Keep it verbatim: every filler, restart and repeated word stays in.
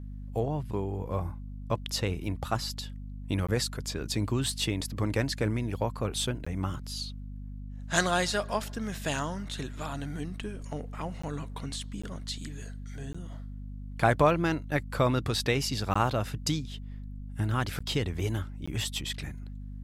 overvåge og optage en præst i Nordvestkvarteret til en gudstjeneste på en ganske almindelig rockhold søndag i marts. Han rejser ofte med færgen til Warnemünde og afholder konspirative møder. Kai Bollmann er kommet på Stasis radar, fordi han har de forkerte venner i Østtyskland.